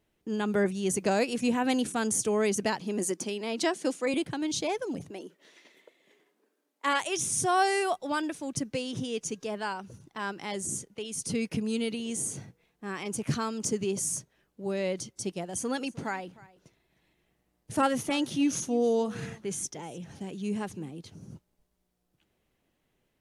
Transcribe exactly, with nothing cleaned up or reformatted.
a number of years ago. If you have any fun stories about him as a teenager, feel free to come and share them with me. Uh, it's so wonderful to be here together um, as these two communities uh, and to come to this word together. So let me pray. Father, thank you for this day that you have made.